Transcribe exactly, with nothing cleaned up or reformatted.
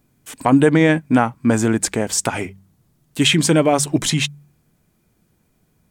v Pandemie na mezilidské vztahy. Těším se na vás u příští